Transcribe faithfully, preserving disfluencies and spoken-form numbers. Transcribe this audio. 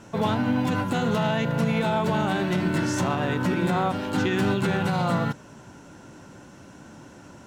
One with the light, we are one inside, we are children of